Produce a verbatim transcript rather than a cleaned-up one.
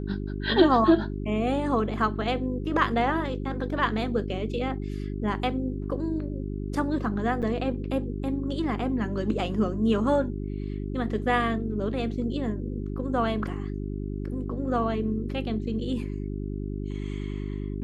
Đúng rồi. Thế hồi đại học của em, cái bạn đấy á, em cái bạn mà em vừa kể cho chị á, là em cũng trong cái khoảng thời gian đấy em em em nghĩ là em là người bị ảnh hưởng nhiều hơn, nhưng mà thực ra lớn này em suy nghĩ là cũng do em cả, cũng cũng do em cách em suy nghĩ.